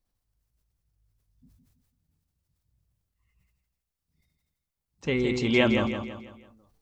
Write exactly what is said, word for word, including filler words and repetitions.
Sí, chileando.